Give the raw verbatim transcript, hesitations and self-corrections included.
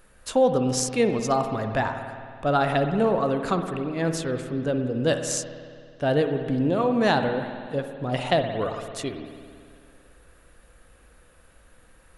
Told them the skin was off my back, but I had no other comforting answer from them than this, that it would be no matter if my head were off too.